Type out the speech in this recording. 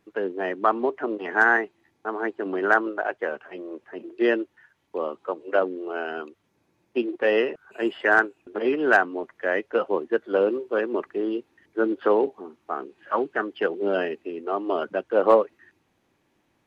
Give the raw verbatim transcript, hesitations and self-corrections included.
từ ngày ba mươi mốt tháng mười hai năm hai nghìn không trăm mười lăm đã trở thành thành viên của cộng đồng uh, kinh tế a sê an. Đấy là một cái cơ hội rất lớn với một cái dân số khoảng sáu trăm triệu người, thì nó mở ra cơ hội